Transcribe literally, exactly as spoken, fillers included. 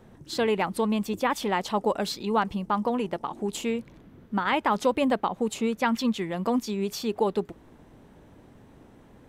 设立两座面积加起来超过二十一万平方公里的保护区。马哀岛周边的保护区将禁止人工集鱼器过度捕。